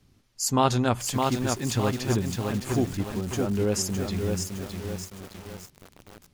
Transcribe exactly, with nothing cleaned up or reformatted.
Smart enough to Smart keep enough his intellect hidden and fool people into underestimating him.